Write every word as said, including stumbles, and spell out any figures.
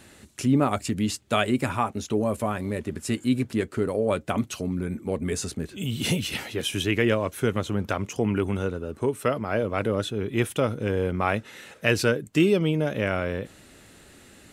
klimaaktivist, der ikke har den store erfaring med at debattere, ikke bliver kørt over af damptrumlen Morten Messerschmidt? Jeg synes ikke, at jeg opførte mig som en damptrumle. Hun havde da været på før mig, og var det også efter øh, mig. Altså, det jeg mener er...